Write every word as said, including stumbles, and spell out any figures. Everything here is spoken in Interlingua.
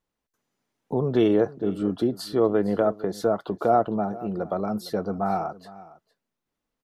Un die le judicio venira pesar tu karma in le balantia de Maat.